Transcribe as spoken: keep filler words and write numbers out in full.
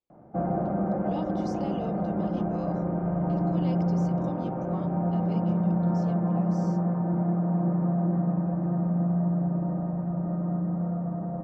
Lors du slalom de Maribor, elle collecte ses premiers points avec une onzième place.